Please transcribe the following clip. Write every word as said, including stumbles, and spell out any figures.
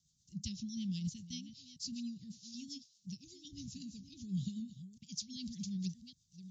definitely a mindset thing. So when you are feeling the overwhelming sense of overwhelm, it's really important to remember that